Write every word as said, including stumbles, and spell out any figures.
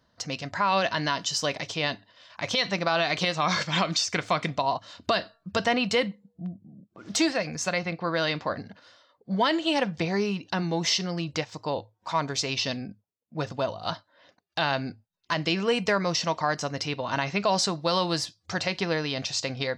to make him proud. And that just like, I can't, I can't think about it. I can't talk about it. I'm just going to fucking bawl. But, but then he did two things that I think were really important. One, he had a very emotionally difficult conversation with Willa. Um, and they laid their emotional cards on the table. And I think also Willa was particularly interesting here